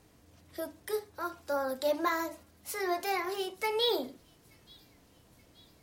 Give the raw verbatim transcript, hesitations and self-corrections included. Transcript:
服を届けます。すべての人に